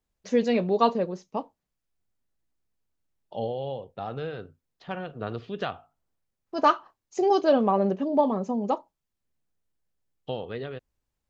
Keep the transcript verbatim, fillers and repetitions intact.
둘 중에 뭐가 되고 싶어? 어, 나는 차라리 나는 후자. 후자? 친구들은 많은데 평범한 성적? 어, 왜냐면